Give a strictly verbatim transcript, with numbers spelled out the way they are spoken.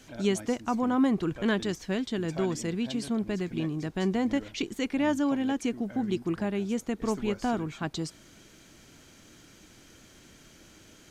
este abonamentul. În acest fel, cele două servicii sunt pe deplin independente și se creează o relație cu publicul care este proprietarul acestui.